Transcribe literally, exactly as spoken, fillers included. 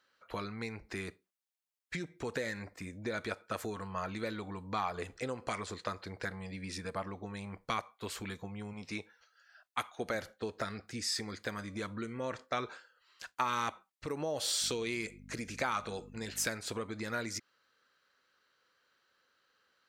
attualmente più potenti della piattaforma a livello globale, e non parlo soltanto in termini di visite, parlo come impatto sulle community. Ha coperto tantissimo il tema di Diablo Immortal, ha promosso e criticato, nel senso proprio di analisi